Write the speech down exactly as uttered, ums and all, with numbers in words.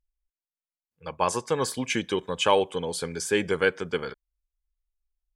На базата на случаите от началото на осемдесет и девета деветдесета